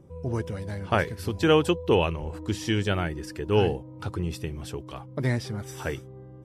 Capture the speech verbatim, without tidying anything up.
覚えてはいないのですけど、はい、そちらをちょっとあの復習じゃないですけど、はい、確認してみましょうか。お願いします。はい。